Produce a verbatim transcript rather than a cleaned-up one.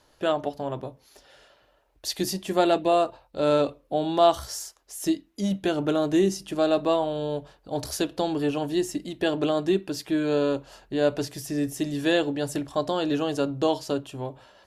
super important là-bas. Parce que si tu vas là-bas euh, en mars, c'est hyper blindé. Si tu vas là-bas en, entre septembre et janvier, c'est hyper blindé parce que, euh, y a, parce que c'est c'est l'hiver ou bien c'est le printemps et les gens ils adorent ça, tu vois.